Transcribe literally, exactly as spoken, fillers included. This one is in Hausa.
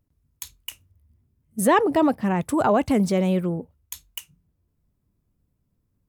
Za mu gama karatu a watan Janairu.